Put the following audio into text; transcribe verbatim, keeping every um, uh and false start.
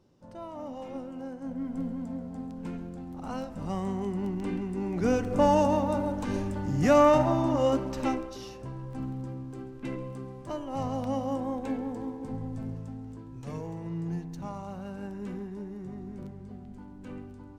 Darling, I've hungered for your touch a long, lonely time.